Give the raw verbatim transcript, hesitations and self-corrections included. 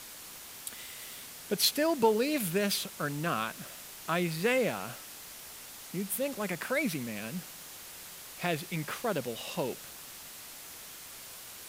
But still, believe this or not, Isaiah, you'd think like a crazy man, has incredible hope.